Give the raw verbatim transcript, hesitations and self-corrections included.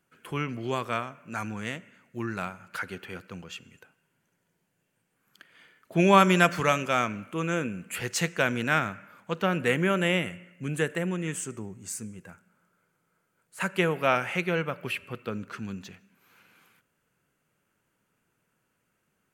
돌 무화과 나무에 올라가게 되었던 것입니다. 공허함이나 불안감 또는 죄책감이나 어떠한 내면의 문제 때문일 수도 있습니다. 삭개오가 해결받고 싶었던 그 문제,